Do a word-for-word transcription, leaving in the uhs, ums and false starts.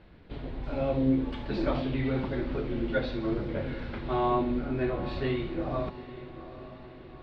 Um, discussed with you whether we're going to put you in the dressing room. Okay. Um, and then obviously. Uh,